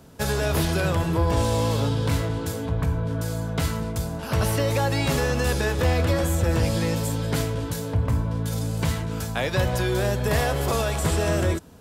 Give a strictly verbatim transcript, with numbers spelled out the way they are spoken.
Jeg vet du er der for jeg ser deg.